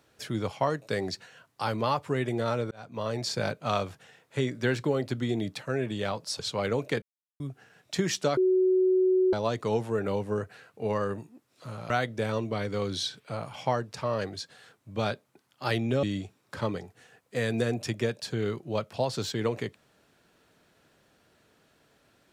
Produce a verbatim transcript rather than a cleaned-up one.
through the hard things, I'm operating out of that mindset of, hey, there's going to be an eternity out, so I don't get too, too stuck I like over and over or uh, dragged down by those uh, hard times, but I know it's coming. And then to get to what Paul says, so you don't get